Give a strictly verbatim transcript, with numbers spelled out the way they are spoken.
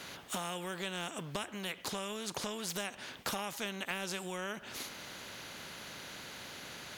Uh, we're going to button it closed, close that coffin as it were.